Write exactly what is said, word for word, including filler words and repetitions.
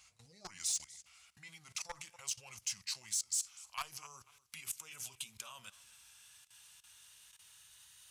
gloriously, meaning the target has one of two choices. Either be afraid of looking dumb